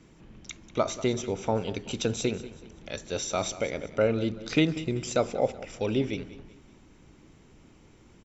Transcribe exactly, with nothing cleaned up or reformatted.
Bloodstains were found in the kitchen sink, as the suspect had apparently cleaned himself off before leaving.